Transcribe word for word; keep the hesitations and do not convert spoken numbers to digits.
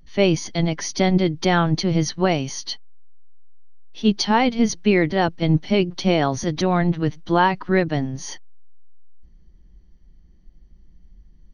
face and extended down to his waist. He tied his beard up in pigtails adorned with black ribbons.